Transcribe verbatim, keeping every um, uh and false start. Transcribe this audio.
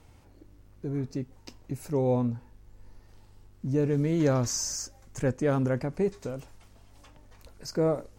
Det utgick ifrån Jeremias trettioandra kapitel. Jag ska